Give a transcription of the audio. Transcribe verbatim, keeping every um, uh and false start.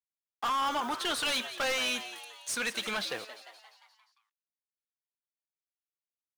ああ、まあもちろんそれはいっぱい潰れてきましたよ。